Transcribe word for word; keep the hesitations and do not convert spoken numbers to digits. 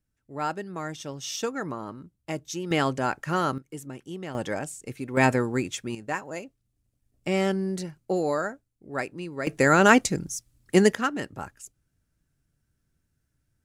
Robin Marshall Sugar Mom at gmail dot com is my email address if you'd rather reach me that way. And or write me right there on iTunes in the comment box.